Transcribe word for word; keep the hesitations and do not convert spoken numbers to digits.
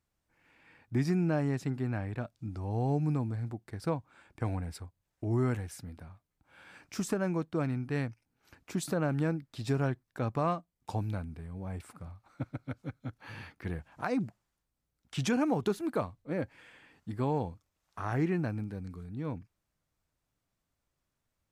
늦은 나이에 생긴 아이라 너무너무 행복해서 병원에서 오열했습니다. 출산한 것도 아닌데 출산하면 기절할까봐 겁난대요, 와이프가. 그래요. 아이, 기절하면 어떻습니까? 예. 이거 아이를 낳는다는 거는요,